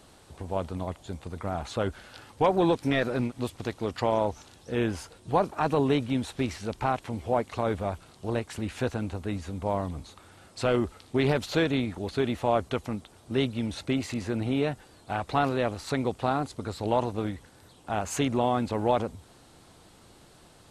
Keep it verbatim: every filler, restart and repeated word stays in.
provide the nitrogen for the grass. So what we're looking at in this particular trial is what other legume species apart from white clover will actually fit into these environments. So we have thirty or thirty-five different legume species in here, uh, planted out of single plants, because a lot of the uh, seed lines are right at